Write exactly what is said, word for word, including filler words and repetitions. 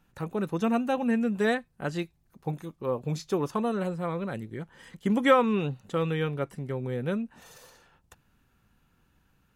당권에 도전한다고는 했는데 아직 본격 어, 공식적으로 선언을 한 상황은 아니고요. 김부겸 전 의원 같은 경우에는